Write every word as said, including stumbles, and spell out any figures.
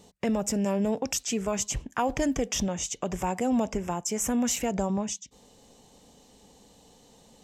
emocjonalną uczciwość, autentyczność, odwagę, motywację, samoświadomość,